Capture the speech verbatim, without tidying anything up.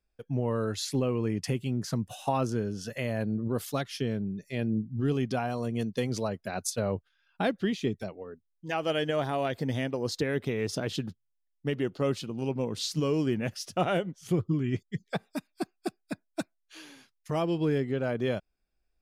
more slowly, taking some pauses and reflection and really dialing in things like that. So I appreciate that word. Now that I know how I can handle a staircase, I should maybe approach it a little more slowly next time. Slowly. Probably a good idea.